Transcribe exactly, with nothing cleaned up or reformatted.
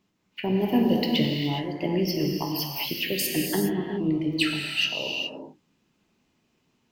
From November to January, the museum also features an annual holiday train show.